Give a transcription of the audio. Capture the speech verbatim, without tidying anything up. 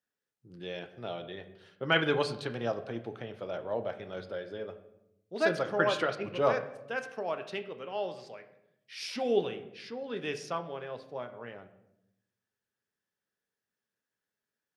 Yeah, no idea. But maybe there wasn't too many other people keen for that role back in those days either. Well, Seems that's like a pretty prior to stressful Tinkler. job. That, that's prior to Tinkler, but I was just like, surely, surely there's someone else floating around.